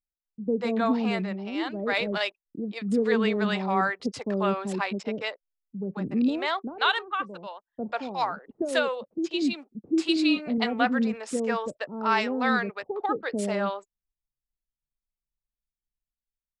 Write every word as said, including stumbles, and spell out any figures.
They They go go hand hand in in hand, hand, right? right? Like, Like, it's it's really, really, really really hard hard to to close close high high ticket ticket with with an an email. email. Not Not impossible, impossible, but but hard. hard. So So teaching teaching teaching teaching and and leveraging leveraging the the skills skills that that I I learned learned with with corporate corporate sales sales